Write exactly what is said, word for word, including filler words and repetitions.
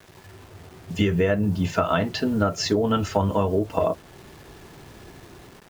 Wir werden die Vereinten Nationen von Europa.